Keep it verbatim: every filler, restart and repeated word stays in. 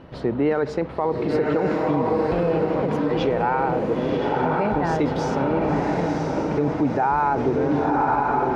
O C D, elas sempre falam que isso aqui é um filho, é gerado, é concepção, tem um cuidado, né?